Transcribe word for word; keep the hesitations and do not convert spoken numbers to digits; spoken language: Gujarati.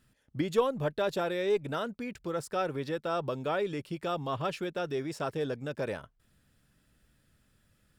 બિજોન ભટ્ટાચાર્યએ જ્ઞાનપીઠ પુરસ્કાર વિજેતા બંગાળી લેખિકા મહાશ્વેતા દેવી સાથે લગ્ન કર્યાં.